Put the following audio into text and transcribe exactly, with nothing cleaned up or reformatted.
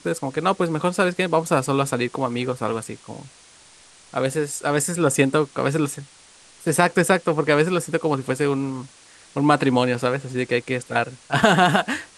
Es como que no, pues mejor, ¿sabes qué? Vamos a solo a salir como amigos o algo así, como... A veces, a veces lo siento, a veces lo siento... Exacto, exacto, porque a veces lo siento como si fuese un, un matrimonio, ¿sabes? Así de que hay que estar...